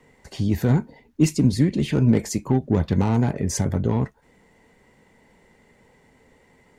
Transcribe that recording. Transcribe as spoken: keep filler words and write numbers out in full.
Kiefer ist im südlicheren Mexiko, Guatemala, El Salvador